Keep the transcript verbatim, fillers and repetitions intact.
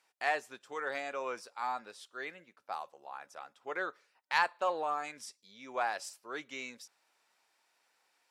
as the Twitter handle is on the screen, and you can follow the Lines on Twitter at the Lines U S. Three games